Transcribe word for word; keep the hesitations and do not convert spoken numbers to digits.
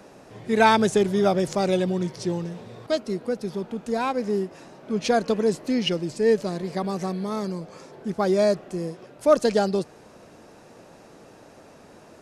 Il rame serviva per fare le munizioni. Questi, questi sono tutti abiti di un certo prestigio, di seta, ricamata a mano, di paillette, forse gli hanno